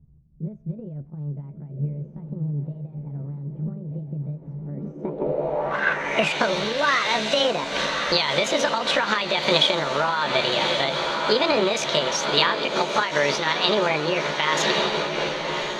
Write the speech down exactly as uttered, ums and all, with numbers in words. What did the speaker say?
This video playing back right here is sucking in data at around twenty gigabits per second. It's a lot of data. Yeah, this is ultra high definition raw video, but even in this case, the optical fiber is not anywhere near capacity.